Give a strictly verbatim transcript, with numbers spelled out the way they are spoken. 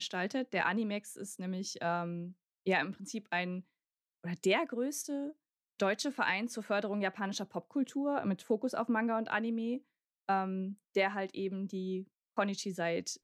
gestaltet. Der Animex ist nämlich ähm, ja im Prinzip ein oder der größte deutsche Verein zur Förderung japanischer Popkultur mit Fokus auf Manga und Anime, ähm, der halt eben die Konichi seit